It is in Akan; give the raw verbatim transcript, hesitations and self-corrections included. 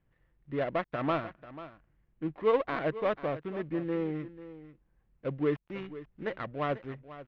de abatama nkuro a ɛtoatoa so no bi ne Abuasi ne Aboadze